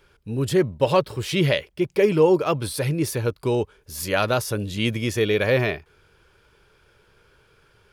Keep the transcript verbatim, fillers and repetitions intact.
مجھے بہت خوشی ہے کہ کئی لوگ اب ذہنی صحت کو زیادہ سنجیدگی سے لے رہے ہیں۔